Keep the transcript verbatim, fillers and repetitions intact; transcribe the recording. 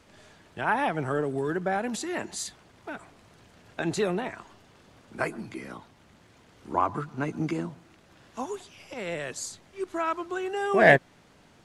I haven't heard a word about him since. Well, until now. Nightingale? Robert Nightingale? Oh, yes. You probably knew Where? it.